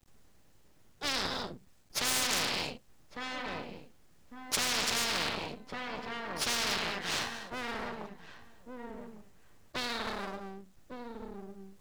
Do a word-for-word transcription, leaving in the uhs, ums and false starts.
ใช่ใช่ใช่ใช่ใช่ใช่ใช่ค่ะอืมอืมอืมอืม